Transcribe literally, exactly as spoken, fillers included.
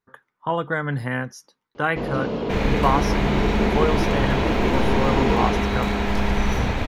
hologram enhanced, die cut, embossing, foil stamp, or foil embossed cover.